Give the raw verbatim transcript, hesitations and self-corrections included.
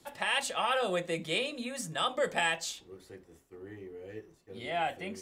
Patch auto with the game used number patch. Looks like the three, right? Yeah, I think so.